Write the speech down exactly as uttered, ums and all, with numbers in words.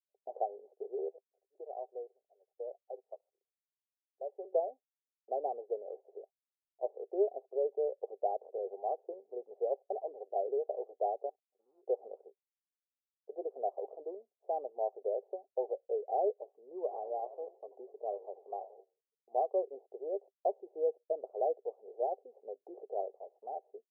en ga je inspireren in iedere aflevering een expert uit het vakgebied. Blijf je ook bij? Mijn naam is Danny Oosterveer. Als auteur en spreker over datagedreven marketing wil ik mezelf en anderen bijleren over data en nieuwe technologie. Dat wil ik vandaag ook gaan doen, samen met Marco Derksen, over A I als nieuwe aanjager van digitale transformatie. Marco inspireert, adviseert en begeleidt organisaties met digitale transformatie